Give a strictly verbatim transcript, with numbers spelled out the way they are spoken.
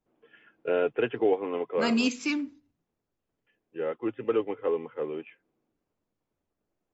Третьякова Галина Миколаївна. На місці. Дякую. Цимбалюк Михайло Михайлович.